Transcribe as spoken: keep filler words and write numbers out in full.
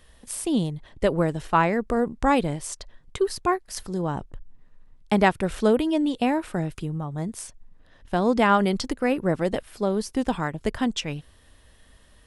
seen that where the fire burned brightest, two sparks flew up, and after floating in the air for a few moments, fell down into the great river that flows through the heart of the country.